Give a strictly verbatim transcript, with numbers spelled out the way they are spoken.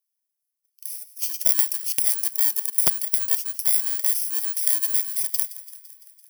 Es ist allerdings kein Gebäude bekannt, an dessen Planung er führend teilgenommen hätte.